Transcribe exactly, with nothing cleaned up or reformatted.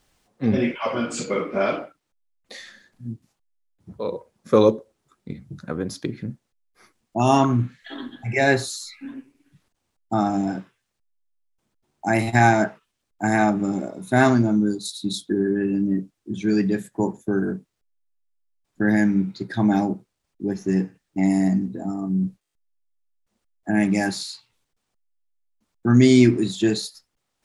Mm. Any comments about that? Well, Philip, I've been speaking. Um, I guess uh, I had I have a family member that's two-spirited, and it was really difficult for for him to come out with it, and um, and I guess for me it was just